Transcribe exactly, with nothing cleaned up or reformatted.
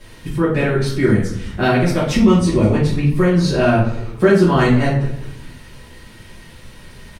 for a better experience. Uh, I guess about two months ago, I went to meet friends, uh, friends of mine at